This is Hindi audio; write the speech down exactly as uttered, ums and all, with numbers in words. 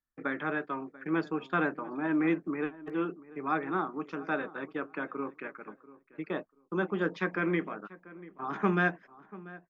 बैठा रहता हूँ, फिर मैं सोचता रहता हूँ, मैं मेरे मेरा जो दिमाग है ना वो चलता रहता है कि अब क्या करूँ, अब क्या करूँ। ठीक है, तो मैं कुछ अच्छा कर नहीं पाता। हाँ मैं